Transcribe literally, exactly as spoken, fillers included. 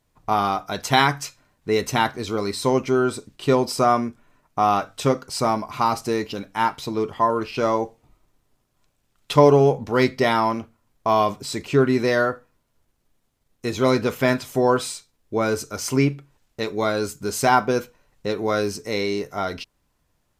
uh, attacked. They attacked Israeli soldiers, killed some, uh, took some hostage, an absolute horror show. Total breakdown of security there. Israeli Defense Force was asleep. It was the Sabbath. It was a uh,